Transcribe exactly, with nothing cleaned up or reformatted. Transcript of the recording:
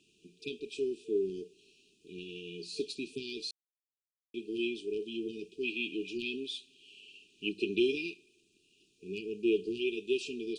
temperature for uh, sixty-five degrees, whatever you want to preheat your drums, you can do that. And that would be a great addition to this